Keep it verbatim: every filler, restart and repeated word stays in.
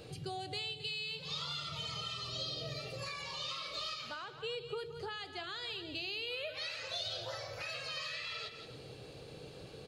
को देंगे, बाकी खुद खा जाएंगे।